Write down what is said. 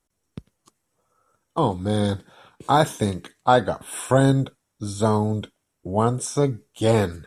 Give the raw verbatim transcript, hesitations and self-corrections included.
Oh man, I think I got friend zoned once again.